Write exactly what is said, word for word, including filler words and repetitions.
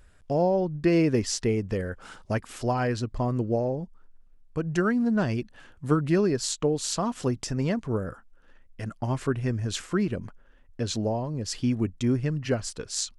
All day they stayed there, like flies upon the wall. But during the night Virgilius stole softly to the emperor, and offered him his freedom, as long as he would do him justice.